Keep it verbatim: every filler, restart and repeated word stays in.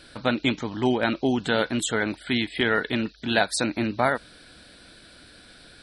improve law and order, ensuring free, fair in election environment.